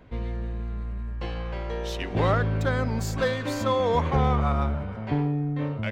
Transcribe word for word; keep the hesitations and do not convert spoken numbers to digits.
She worked and slaved so hard, a